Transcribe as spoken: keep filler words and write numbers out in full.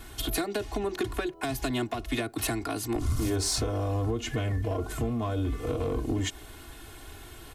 Ստության դեպքում ընդգրկվել հայաստանյան պատվիրակության կազմում։ Ես ոչ միայն Բաքվում, այլ ուրիշ